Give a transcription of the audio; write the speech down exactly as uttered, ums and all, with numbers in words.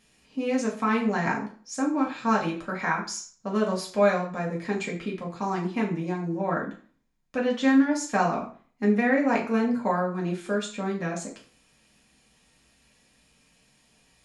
He is a fine lad, somewhat haughty perhaps, a little spoiled by the country people calling him the young lord, but a generous fellow, and very like Glencore when he first joined us at